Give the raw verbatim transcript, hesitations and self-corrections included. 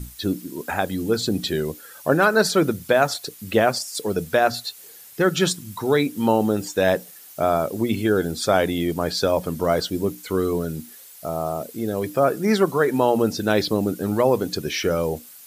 to have you listen to are not necessarily the best guests or the best. They're just great moments that uh, we here at Inside of You, myself and Bryce, we looked through and, uh, you know, we thought these were great moments and nice moments and relevant to the show.